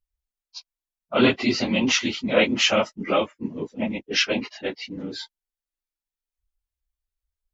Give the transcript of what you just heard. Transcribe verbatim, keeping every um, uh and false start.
Alle diese menschlichen Eigenschaften laufen auf eine Beschränktheit hinaus.